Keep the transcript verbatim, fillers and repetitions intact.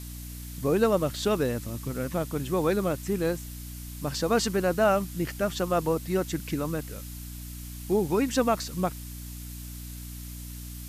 ואוי לו המחשבת, איפה הקודש בו, ואוי לו מהצילס, מחשבה של בן אדם נכתב שם באותיות של קילומטר. הוא רואים שם